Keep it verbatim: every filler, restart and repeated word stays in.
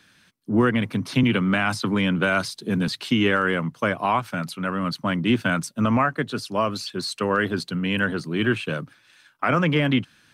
we're going to continue to massively invest in this key area and play offense when everyone's playing defense. And the market just loves his story, his demeanor, his leadership. I don't think Andy